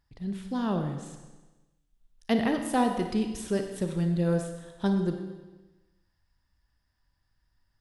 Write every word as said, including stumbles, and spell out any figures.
and flowers. And outside the deep slits of windows hung the